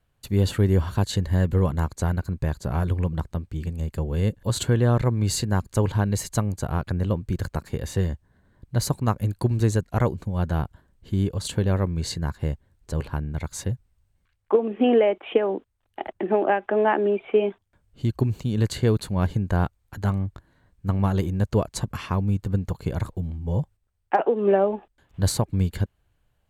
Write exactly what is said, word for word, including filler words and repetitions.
S B S Radio Hakachin he bero nak cha na kan pek cha a lunglom nak tampi kan ngai ka we Australia ram mi sinak chaulhan ne se chang cha a kan nelom pi tak tak he ase na sok nak in kum jezat arau nuwa da hi Australia ram mi sinak he chaulhan rakse kum ni le cheu no a kanga mi se hi kum ni le cheu chunga hinda adang nangma le in na to chap haw mi te ban tok hi arak um mo a um lo na sok mi khat